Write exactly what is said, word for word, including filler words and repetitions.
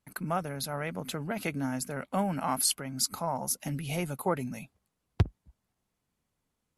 Mothers are able to recognize their own offspring's calls and behave accordingly.